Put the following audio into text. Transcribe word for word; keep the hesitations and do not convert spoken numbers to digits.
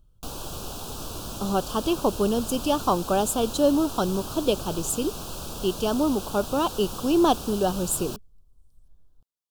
হঠাতে সপোনত যেতিয়া শংকৰাচাৰ্যই মোৰ সন্মুখত দেখা দিছিল তেতিয়া মোৰ মুখৰ পৰা একোৱেই মাত নোলোৱা হৈছিল।